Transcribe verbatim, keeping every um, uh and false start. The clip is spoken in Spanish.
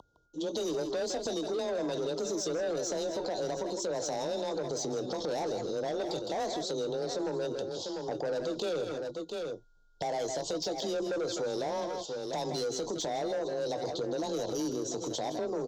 Yo te digo, toda esa película o la mayoría que se hicieron en esa época era porque se basaban en los acontecimientos reales, era lo que estaba sucediendo en ese momento. Acuérdate que, acuérdate que para esa fecha aquí en Venezuela también se escuchaba lo, la cuestión de las guerrillas, se escuchaba